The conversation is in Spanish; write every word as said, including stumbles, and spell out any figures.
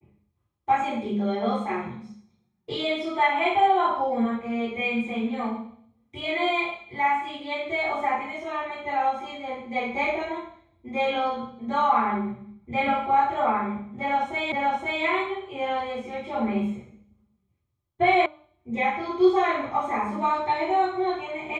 pacientito de dos años. Y en su tarjeta de vacuna que te enseñó, tiene la siguiente, o sea, tiene solamente la dosis del, del tétano de los dos años, de los cuatro años, de los seis, de los seis años y de los dieciocho meses. Pero ya tú, tú sabes, o sea, su tarjeta de vacuna tiene